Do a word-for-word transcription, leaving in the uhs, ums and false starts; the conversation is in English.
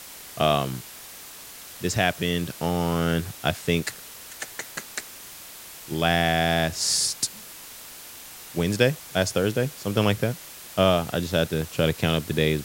Um, this happened on, I think, last Wednesday, last Thursday, something like that. Uh, I just had to try to count up the days